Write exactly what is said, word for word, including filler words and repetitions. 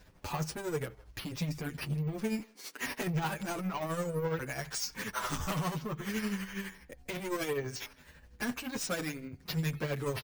possibly like a P G thirteen movie, and not, not an R or an X. um, anyways, after deciding to make Bad Girls